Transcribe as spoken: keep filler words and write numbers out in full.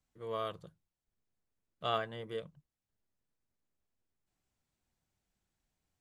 vardı. Aa, ne bir